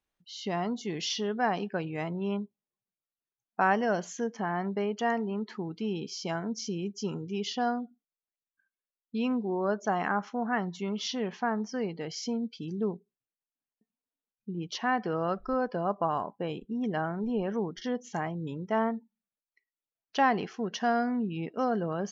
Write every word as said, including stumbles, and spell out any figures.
选举失败一个原因。巴勒斯坦被占领土地响起警笛声。英国在阿富汗军事犯罪的新披露。理查德·戈德堡被伊朗列入制裁名单。扎里夫称与俄罗斯